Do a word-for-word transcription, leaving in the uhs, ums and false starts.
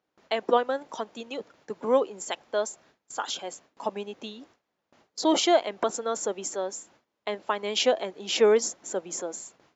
employment continued to grow in sectors such as community, social and personal services, and financial and insurance services.